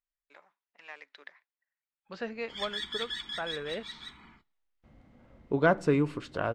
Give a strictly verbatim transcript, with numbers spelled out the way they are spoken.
en la lectura. Vos sabés que, bueno, creo que tal vez... O gato saiu frustrado